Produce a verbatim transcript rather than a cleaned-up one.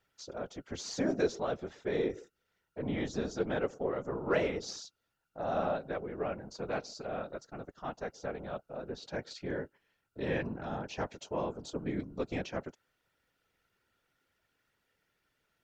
uh, to pursue this life of faith, and uses a metaphor of a race uh, that we run. And so that's uh, that's kind of the context setting up uh, this text here in uh, chapter twelve. And so we'll be looking at chapter twelve.